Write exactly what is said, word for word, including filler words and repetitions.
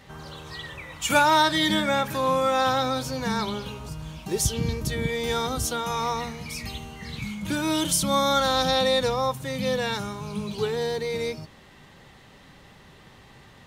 Driving around for hours and hours, listening to your songs. Could have sworn I had it all figured out. Where did it